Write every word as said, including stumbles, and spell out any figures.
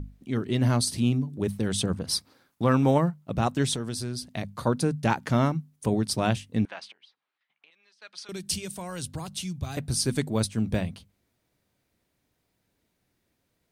your in-house team with their service. Learn more about their services at carta.com forward slash investors. And this episode of T F R is brought to you by Pacific Western Bank.